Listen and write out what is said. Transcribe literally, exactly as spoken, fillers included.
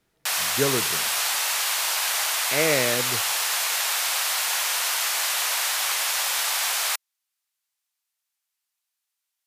diligence, and